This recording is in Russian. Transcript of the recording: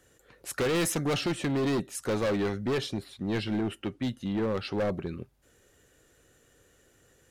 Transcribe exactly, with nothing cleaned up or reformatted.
«Скорее соглашусь умереть, — сказал я в бешенстве, — нежели уступить ее Швабрину».